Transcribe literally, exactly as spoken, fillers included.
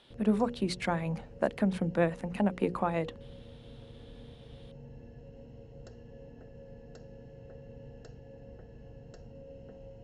But of what use trying? That comes from birth and cannot be acquired.